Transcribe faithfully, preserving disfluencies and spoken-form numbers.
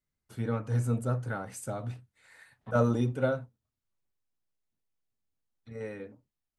viram há dez anos atrás, sabe? Da letra. É,